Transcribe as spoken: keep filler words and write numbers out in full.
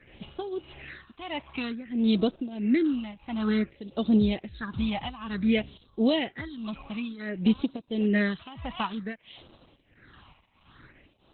صوت ترك يعني بصمة من سنوات في الأغنية الشعبية العربية والمصرية بصفة خاصة. صعيدة